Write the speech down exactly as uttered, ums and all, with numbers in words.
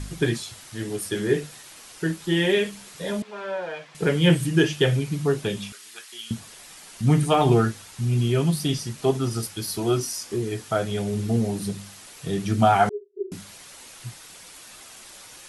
triste de você ver, porque é uma... Pra minha vida, acho que é muito importante. Tem muito valor. E eu não sei se todas as pessoas eh, fariam um bom uso eh, de uma arma.